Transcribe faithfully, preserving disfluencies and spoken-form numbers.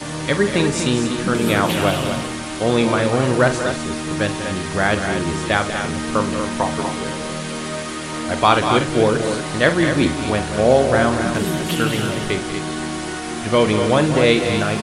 Everything seemed turning out well, only my own restlessness prevented me gradually establishing a permanent property. I bought a good horse, and every week went all round the country serving the pigs, devoting one day and night